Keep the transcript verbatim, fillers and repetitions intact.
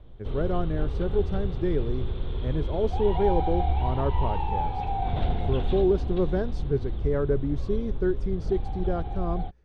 It's read on air several times daily and is also available on our podcast. For a full list of events, visit K R W C thirteen sixty dot com